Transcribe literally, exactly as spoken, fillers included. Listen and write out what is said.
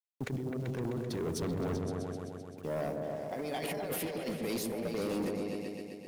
It could be one that they look to at some point. Yeah, I mean, I kind of feel like baseball being